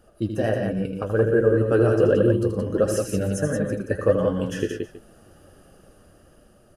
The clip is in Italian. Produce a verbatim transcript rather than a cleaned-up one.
I Terni avrebbero ripagato l'aiuto con grossi finanziamenti economici.